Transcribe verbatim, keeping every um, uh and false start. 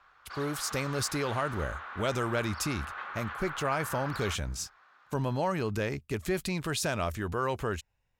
Proof stainless steel hardware, weather-ready teak, and quick-dry foam cushions. For Memorial Day, get fifteen percent off your Burrow purchase